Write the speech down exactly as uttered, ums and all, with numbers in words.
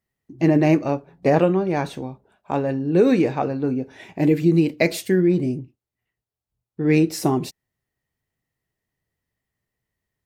in the name of Adonai Yahshua. Hallelujah, hallelujah. And if you need extra reading, read Psalms